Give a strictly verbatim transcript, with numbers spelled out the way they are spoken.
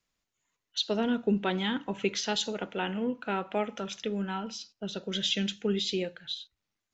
Es poden acompanyar o fixar sobre plànol que aporta als tribunals les acusacions policíaques.